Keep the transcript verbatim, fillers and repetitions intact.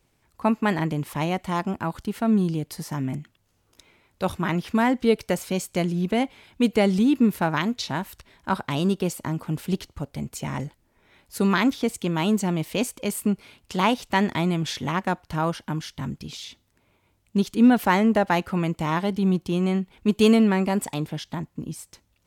kommt man an den Feiertagen auch die Familie zusammen. Doch manchmal birgt das Fest der Liebe mit der lieben Verwandtschaft auch einiges an Konfliktpotenzial. So manches gemeinsame Festessen gleicht dann einem Schlagabtausch am Stammtisch. Nicht immer fallen dabei Kommentare, die mit denen, mit denen man ganz einverstanden ist.